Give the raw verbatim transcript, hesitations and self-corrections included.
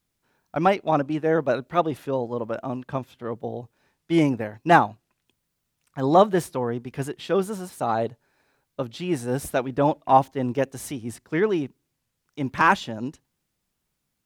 I might want to be there, but I'd probably feel a little bit uncomfortable being there. Now, I love this story because it shows us a side of Jesus that we don't often get to see. He's clearly impassioned,